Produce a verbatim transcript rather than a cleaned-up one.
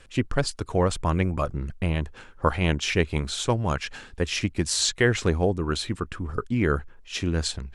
She pressed the corresponding button, and, her hand shaking so much that she could scarcely hold the receiver to her ear, she listened.